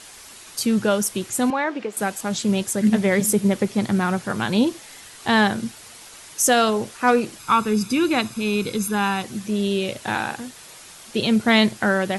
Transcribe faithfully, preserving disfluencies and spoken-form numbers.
to go speak somewhere, because that's how she makes like a very significant amount of her money. Um, so how authors do get paid is that the uh, the imprint or the